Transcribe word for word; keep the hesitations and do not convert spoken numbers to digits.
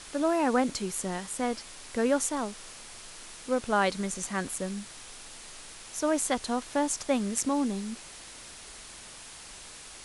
"The lawyer I went to, sir, said, 'Go yourself,'" replied Missus Hanson. "So I set off first thing this morning."